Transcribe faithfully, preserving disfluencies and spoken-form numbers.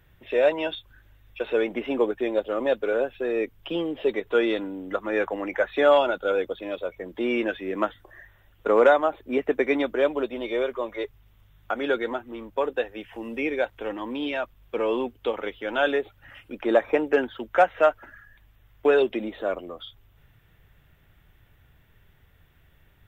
quince años, yo hace veinticinco que estoy en gastronomía, pero desde hace quince que estoy en los medios de comunicación, a través de Cocineros Argentinos y demás programas, y este pequeño preámbulo tiene que ver con que a mí lo que más me importa es difundir gastronomía, productos regionales, y que la gente en su casa pueda utilizarlos.